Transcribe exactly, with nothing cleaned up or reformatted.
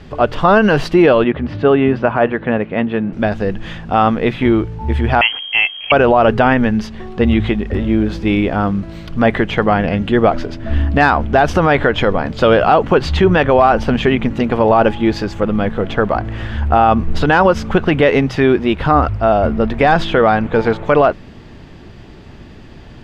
a ton of steel, you can still use the hydrokinetic engine method. Um, if you if you have quite a lot of diamonds, then you could use the um, microturbine and gearboxes. Now, that's the microturbine. So it outputs two megawatts. I'm sure you can think of a lot of uses for the microturbine. Um, so now let's quickly get into the, con uh, the gas turbine, because there's quite a lot